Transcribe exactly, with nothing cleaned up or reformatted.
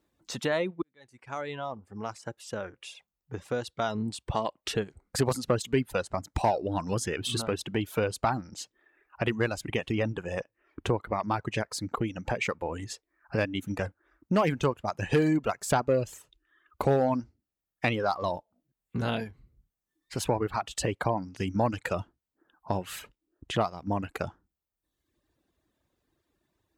Today we're going to be carrying on from last episode with First Bands Part two. Because it wasn't supposed to be First Bands Part one, was it? It was just no. supposed to be First Bands. I didn't realise we'd get to the end of it, talk about Michael Jackson, Queen and Pet Shop Boys, and then even go, not even talked about The Who, Black Sabbath, Korn, any of that lot. No. So that's why we've had to take on the moniker of... Do you like that moniker?